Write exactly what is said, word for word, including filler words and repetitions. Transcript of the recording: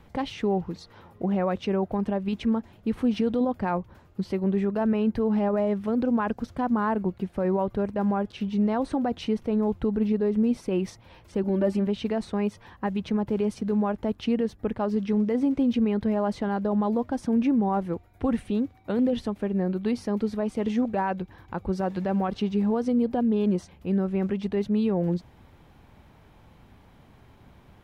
cachorros. O réu atirou contra a vítima e fugiu do local. No segundo julgamento, o réu é Evandro Marcos Camargo, que foi o autor da morte de Nelson Batista em outubro de dois mil e seis. Segundo as investigações, a vítima teria sido morta a tiros por causa de um desentendimento relacionado a uma locação de imóvel. Por fim, Anderson Fernando dos Santos vai ser julgado, acusado da morte de Rosenilda Menes, em novembro de dois mil e onze.